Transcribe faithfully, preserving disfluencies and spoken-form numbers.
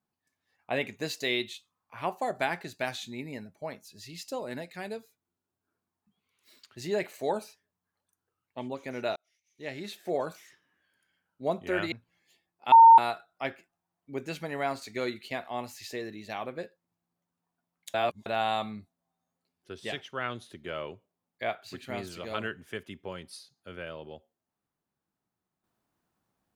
I think at this stage, how far back is Bastianini in the points? Is he still in it, kind of? Is he like fourth? I'm looking it up. Yeah, he's fourth. one thirty. Yeah. Uh, I, with this many rounds to go, you can't honestly say that he's out of it. Uh, but, um, so yeah. six rounds to go. Yeah, six which rounds means there's to go. one hundred fifty points available.